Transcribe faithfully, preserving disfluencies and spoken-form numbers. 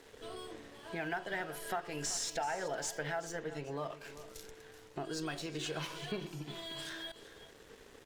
You know, not that I have a fucking stylist, but how does everything look? Well, this is my T V show.